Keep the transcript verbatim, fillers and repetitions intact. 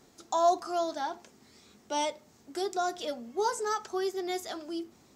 all curled up, but good luck, it was not poisonous, and we